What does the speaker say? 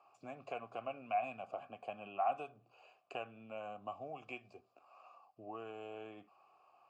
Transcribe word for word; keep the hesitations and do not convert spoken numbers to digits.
اتنين كانوا كمان معانا، فاحنا كان العدد كان مهول جدا. و